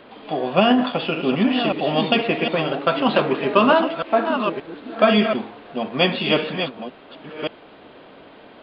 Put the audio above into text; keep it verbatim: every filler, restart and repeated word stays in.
Pour vaincre ce tonus et pour montrer que c'était pas une rétraction, ça vous fait pas mal? Pas du tout. Pas du tout. Donc même si j'appuie,